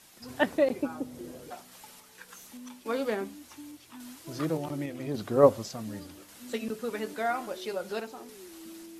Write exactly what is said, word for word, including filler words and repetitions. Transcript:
Where you been? Zito wanted me to meet his girl for some reason. So you approve of his girl, but she look good or something?